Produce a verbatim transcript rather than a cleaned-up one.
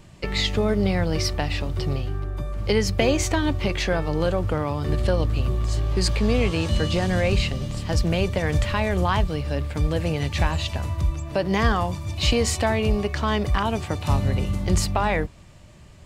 extraordinarily special to me. It is based on a picture of a little girl in the Philippines whose community for generations has made their entire livelihood from living in a trash dump. But now, she is starting to climb out of her poverty, inspired